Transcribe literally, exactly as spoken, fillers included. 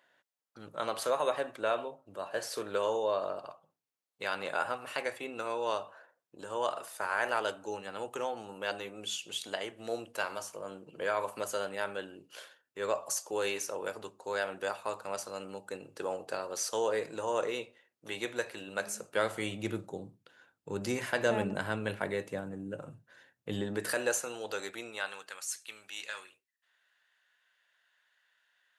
انا بصراحة بحب لعبه، بحسه اللي هو يعني اهم حاجة فيه ان هو اللي هو فعال على الجون. يعني ممكن هو م- يعني مش مش لعيب ممتع مثلا بيعرف مثلا يعمل يرقص كويس او ياخد الكورة يعمل بيها حركة مثلا ممكن تبقى ممتعة، بس هو ايه اللي هو ايه بيجيب لك المكسب، بيعرف يجيب الجون. ودي حاجة من فعلا. اهم الحاجات يعني اللي, اللي بتخلي اصلا المدربين يعني متمسكين بيه قوي.